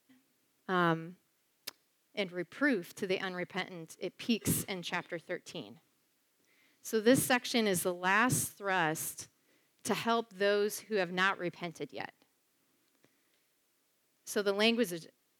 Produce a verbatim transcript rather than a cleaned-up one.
um, and reproof to the unrepentant, it peaks in chapter thirteen. So this section is the last thrust to help those who have not repented yet. So the language is,